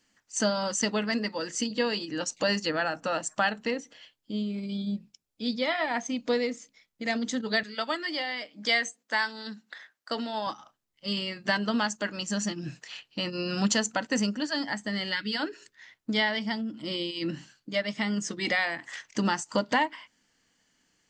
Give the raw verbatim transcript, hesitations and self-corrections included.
So, se vuelven de bolsillo y los puedes llevar a todas partes y, y ya así puedes ir a muchos lugares. Lo bueno ya, ya están como eh, dando más permisos en, en muchas partes, incluso en- hasta en el avión ya dejan, eh, ya dejan subir a tu mascota